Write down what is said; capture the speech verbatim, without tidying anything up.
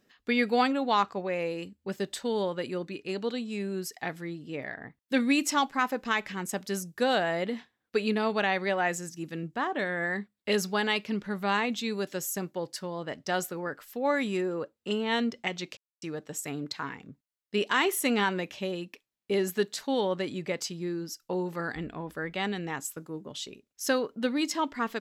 but you're going to walk away with a tool that you'll be able to use every year. The retail profit pie concept is good, but you know what I realize is even better is when I can provide you with a simple tool that does the work for you and educates you at the same time. The icing on the cake is the tool that you get to use over and over again, and that's the Google Sheet. So the retail profit